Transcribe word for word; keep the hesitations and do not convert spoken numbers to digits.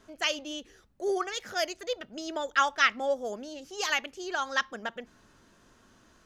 ใจดีกูนะไม่เคยได้จะได้แบบมีโมเอาอากาศโมโหมีที่อะไรเป็นที่รองรับเหมือนแบบเป็น